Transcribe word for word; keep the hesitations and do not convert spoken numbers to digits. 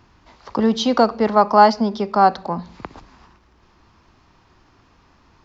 включи как первоклассники катку